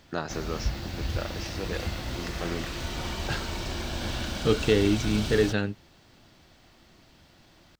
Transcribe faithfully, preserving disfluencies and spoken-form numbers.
Nada, esas dos. Esa, esa sería principalmente. Ok, sí, interesante.